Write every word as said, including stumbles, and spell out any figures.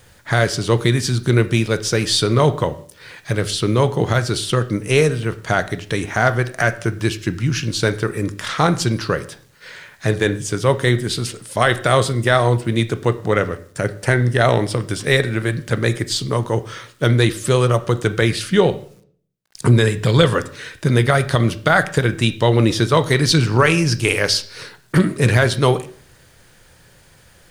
has says, okay, this is going to be, let's say, Sunoco. And if Sunoco has a certain additive package, they have it at the distribution center in concentrate. And then it says, okay, this is five thousand gallons. We need to put whatever, ten gallons of this additive in to make it Sunoco. Then they fill it up with the base fuel. And then they deliver it. Then the guy comes back to the depot and he says, okay, this is raised gas. It has no